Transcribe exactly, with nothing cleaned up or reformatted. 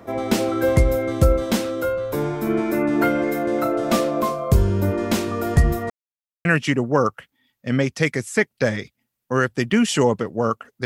Energy to work and may take a sick day, or if they do show up at work,